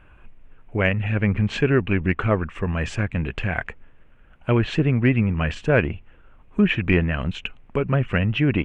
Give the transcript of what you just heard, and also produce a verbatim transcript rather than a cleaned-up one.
when, having considerably recovered from my second attack, I was sitting reading in my study, who should be announced but my friend Judy.